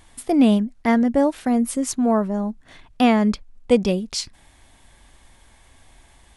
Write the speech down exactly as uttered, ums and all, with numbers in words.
the name Amabel Frances Morville, and the date.